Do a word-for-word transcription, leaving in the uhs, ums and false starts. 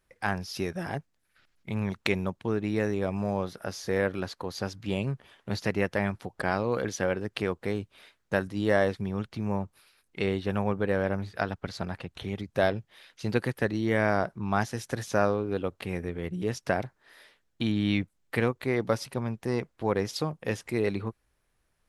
ansiedad en el que no podría, digamos, hacer las cosas bien, no estaría tan enfocado el saber de que, ok, tal día es mi último, eh, ya no volveré a ver a, mis- a las personas que quiero y tal. Siento que estaría más estresado de lo que debería estar y creo que básicamente por eso es que elijo